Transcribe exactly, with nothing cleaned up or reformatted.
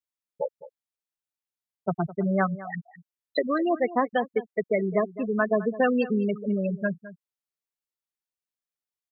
Kapatılıyor. Szczególnie że każda z tych specjalizacji wymaga zupełnie innych umiejętności.